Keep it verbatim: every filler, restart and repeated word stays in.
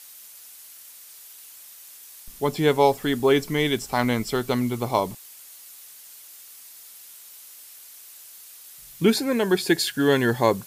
Once you have all three blades made, it's time to insert them into the hub. Loosen the number six screw on your hub